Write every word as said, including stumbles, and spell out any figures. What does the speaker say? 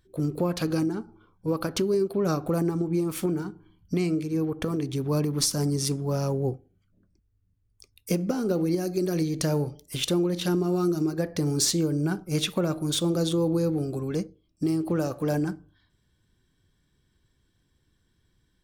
ku nkwatagana wakati w'enkulaakulana mu byenfuna n'engeri obutonde gye bwali busaanyizibwawo. Ebbanga bwe lyagenda liyitawo, ekitongole ky'amawanga amagatte mu nsi yonna ekikola ku nsonga z'obwebungulule n'enkulaakulana